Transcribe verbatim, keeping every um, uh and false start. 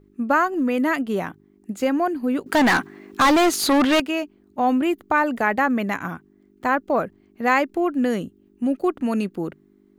ᱵᱟᱝ ᱢᱮᱱᱟᱜ ᱜᱮᱭᱟ ᱡᱮᱢᱚᱱ ᱦᱩᱭᱩᱜ ᱠᱟᱱᱟ ᱟᱞᱮ ᱥᱩᱨ ᱨᱮᱜᱮ ᱚᱢᱨᱤᱛᱯᱟᱞ ᱜᱟᱰᱟ ᱢᱮᱱᱟᱜᱼᱟ ᱛᱟᱨᱯᱚᱨ ᱨᱟᱭᱯᱩᱨ ᱱᱟᱹᱭ ᱢᱩᱠᱩᱴᱢᱚᱱᱤᱯᱩᱨ᱾